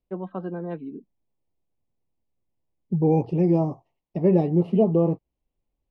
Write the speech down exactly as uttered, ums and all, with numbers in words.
eu vou fazer na minha vida. Bom, que legal. É verdade, meu filho adora.